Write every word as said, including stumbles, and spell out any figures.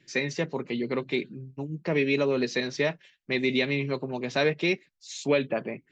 adolescencia, porque yo creo que nunca viví la adolescencia, me diría a mí mismo como que, ¿sabes qué? Suéltate.